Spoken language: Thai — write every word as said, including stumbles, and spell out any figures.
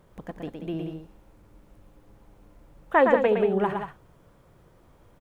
ปกติดีใครจะไปรู้ล่ะ